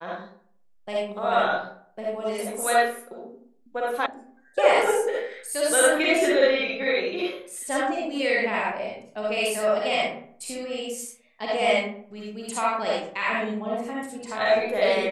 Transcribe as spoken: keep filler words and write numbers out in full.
Like what? Like what is what's what's hot? Yes. So let's get to the nitty gritty. Something weird happened. Okay, so again, two weeks. Again, we we talk like I mean, one of the times we talked every day.